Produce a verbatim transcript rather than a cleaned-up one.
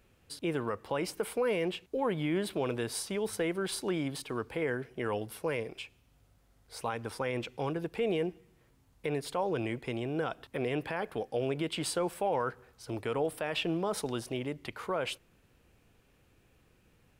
Either replace the flange or use one of the Seal Saver sleeves to repair your old flange. Slide the flange onto the pinion and install a new pinion nut. An impact will only get you so far. Some good old-fashioned muscle is needed to crush